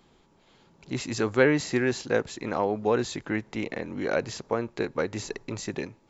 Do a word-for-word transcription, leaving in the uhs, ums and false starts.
This is A very serious lapse in our border security and we are disappointed by this incident